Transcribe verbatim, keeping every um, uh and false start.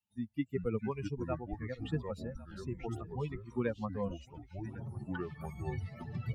Δική και Πελοπόννησο μετά από φυγιά που ξέσπασε σε υποσταθμό ηλεκτρικού ρεύματος.